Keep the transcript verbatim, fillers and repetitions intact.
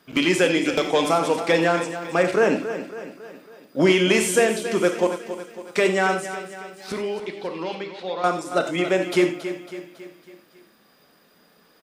be listening to the concerns of Kenyans. My friend, we listened to the Kenyans through economic forums that we even came